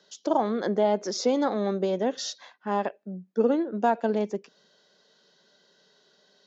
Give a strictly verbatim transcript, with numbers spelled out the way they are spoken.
Stron dêr't sinneoanbidders har brúnbakke litte.